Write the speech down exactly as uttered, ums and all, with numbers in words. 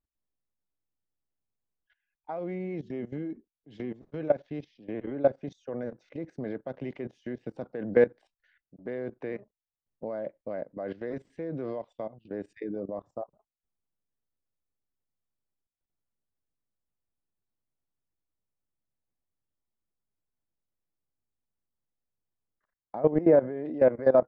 Ah oui, j'ai vu, j'ai vu l'affiche, j'ai vu l'affiche sur Netflix, mais j'ai pas cliqué dessus. Ça s'appelle Bet, B E T. Ouais, ouais. Bah, je vais essayer de voir ça. Je vais essayer de voir ça. Ah oui, il y avait, il y avait la